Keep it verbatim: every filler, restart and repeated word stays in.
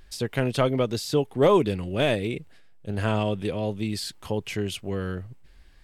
they're kind of talking about the Silk Road in a way, and how the all these cultures were